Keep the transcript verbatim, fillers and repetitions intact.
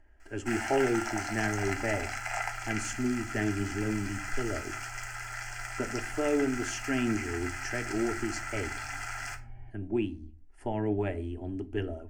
as we hollowed his narrow bed and smoothed down his lonely pillow, that the foe and the stranger would tread o'er his head, and we far away on the billow.